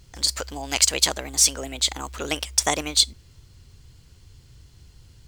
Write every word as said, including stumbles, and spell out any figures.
and just put them all next to each other in a single image, and I'll put a link to that image